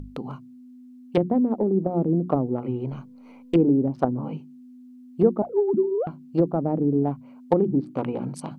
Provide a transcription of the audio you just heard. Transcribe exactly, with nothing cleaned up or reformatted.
juttua. Ja tämä oli vaarin kaulaliina, Elida sanoi. Joka luudulla, joka värillä oli historiansa.